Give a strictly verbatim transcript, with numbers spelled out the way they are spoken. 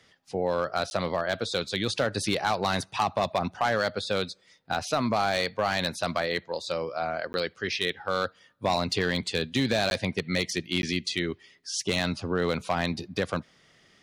for uh, some of our episodes. So you'll start to see outlines pop up on prior episodes, uh, some by Brian and some by April. So uh, I really appreciate her volunteering to do that. I think it makes it easy to scan through and find different